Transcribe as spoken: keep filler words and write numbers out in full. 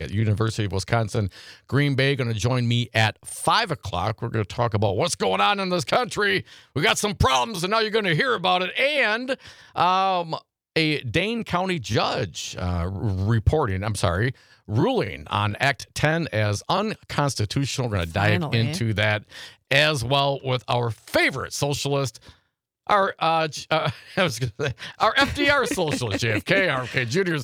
at University of Wisconsin. Green Bay going to join me at five o'clock. We're going to talk about what's going on in this country. We got some problems, and now you're going to hear about it. And um, a Dane County judge uh, reporting, I'm sorry, ruling on Act ten as unconstitutional. We're going to dive Finally. into that as well with our favorite socialist, our uh, uh, I was gonna say, our F D R socialist, J F K, R F K Junior's